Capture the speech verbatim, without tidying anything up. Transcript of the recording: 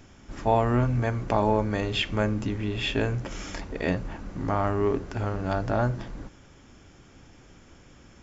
Foreign Manpower Management Division and